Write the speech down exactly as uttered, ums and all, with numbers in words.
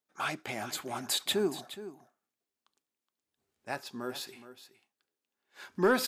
My pants once too. That's mercy. Mercy